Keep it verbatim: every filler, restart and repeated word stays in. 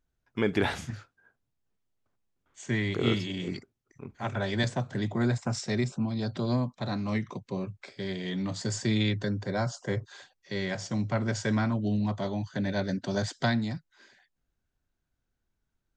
Mentiras. Sí, Pero sí. y a raíz de estas películas, de estas series, estamos ya todos paranoicos porque no sé si te enteraste, eh, hace un par de semanas hubo un apagón general en toda España